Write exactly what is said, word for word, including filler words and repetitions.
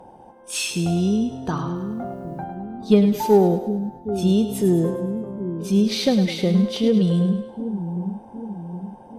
祈祷，因父及子及圣神之名，